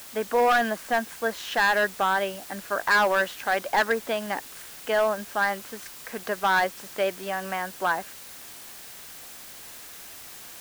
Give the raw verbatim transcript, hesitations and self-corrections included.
They bore in the senseless, shattered body, and for hours tried everything that skill and scientists could devise to save the young man's life.